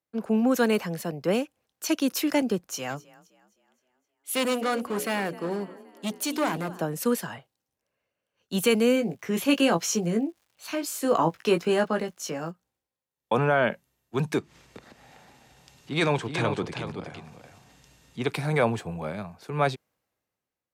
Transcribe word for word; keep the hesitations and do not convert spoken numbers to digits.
공모전에 당선돼 책이 출간됐지요. 쓰는 건 고사하고 읽지도 않았던 소설. 이제는 그 세계 없이는 살 수 없게 되어버렸지요. 어느 날 문득 이게 너무 좋다라고 느끼는 거예요. 이렇게 사는 게 너무 좋은 거예요. 술 마시